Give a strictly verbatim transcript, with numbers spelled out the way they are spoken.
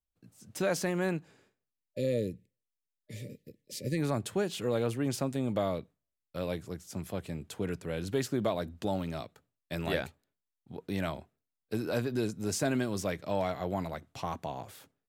to that same end, uh, I think it was on Twitch, or like I was reading something about uh, like like some fucking Twitter thread. It's basically about like blowing up and like, yeah. you know, I think the the sentiment was like, oh, I, I want to like pop off.